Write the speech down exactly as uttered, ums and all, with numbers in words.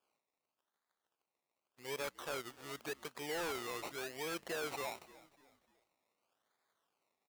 May that cause you get the glory of your word goes on.